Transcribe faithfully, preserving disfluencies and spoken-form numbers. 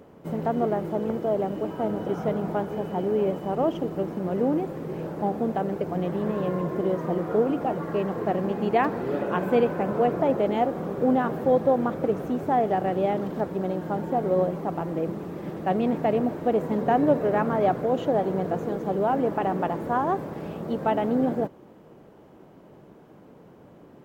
Presentando el lanzamiento de la encuesta de nutrición, infancia, salud y desarrollo el próximo lunes, conjuntamente con el I N E y el Ministerio de Salud Pública, lo que nos permitirá hacer esta encuesta y tener una foto más precisa de la realidad de nuestra primera infancia luego de esta pandemia. También estaremos presentando el programa de apoyo de alimentación saludable para embarazadas y para niños de